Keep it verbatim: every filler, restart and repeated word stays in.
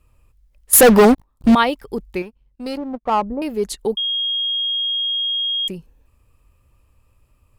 ਸਗੋਂ ਮਾਈਕ ਉਤੇ ਮੇਰੇ ਮੁਕਾਬਲੇ ਵਿਚ ਉਹ ਸੀ.